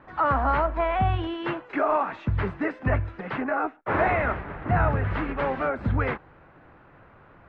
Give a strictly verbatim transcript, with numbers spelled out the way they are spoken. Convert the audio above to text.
Uh-huh. Hey. Gosh, is this neck thick enough? Bam! Now it's Evo versus Wick.